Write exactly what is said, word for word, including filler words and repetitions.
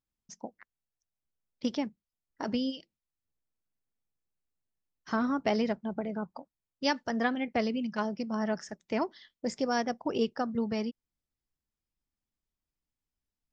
इसको। ठीक है। अभी हाँ हाँ, पहले ही रखना पड़ेगा आपको, या पंद्रह मिनट पहले भी निकाल के बाहर रख सकते हो। उसके बाद आपको एक कप ब्लूबेरी।